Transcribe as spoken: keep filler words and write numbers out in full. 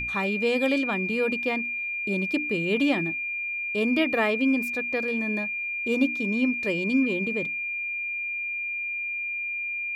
ഹൈവേകളിൽ വണ്ടിയോടിക്കാൻ എനിക്ക് പേടിയാണ്. എൻറെ ഡ്രൈവിംഗ് ഇൻസ്ട്രക്ടറിൽ നിന്ന് എനിക്ക് ഇനിയും ട്രെയിനിങ് വേണ്ടിവരും.